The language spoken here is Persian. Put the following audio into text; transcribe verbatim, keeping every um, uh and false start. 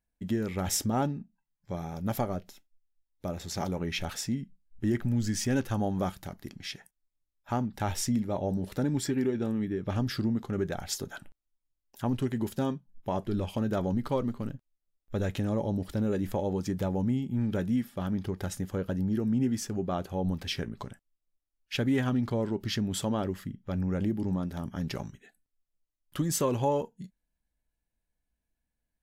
دیگه رسما و نه فقط بر اساس علاقه شخصی به یک موزیسین تمام وقت تبدیل میشه. هم تحصیل و آموختن موسیقی رو ادامه میده و هم شروع میکنه به درس دادن. همونطور که گفتم با عبدالله خان دوامی کار میکنه و در کنار آموختن ردیف آوازی دوامی این ردیف و همینطور تصنیف‌های قدیمی رو مینویسه و بعدها منتشر میکنه. شبیه همین کار رو پیش موسی معروفی و نورعلی برومند هم انجام میده. تو این سالها